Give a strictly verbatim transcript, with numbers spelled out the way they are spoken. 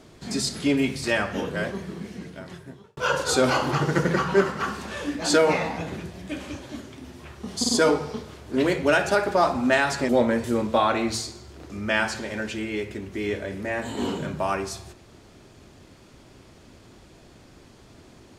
Just give me an example, okay? So, so, so when, we, when I talk about masculine woman who embodies masculine energy, it can be a man who embodies